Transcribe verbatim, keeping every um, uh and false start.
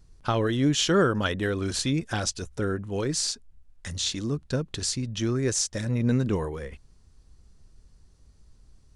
"How are you sure, my dear Lucy?" asked a third voice, and she looked up to see Julia standing in the doorway.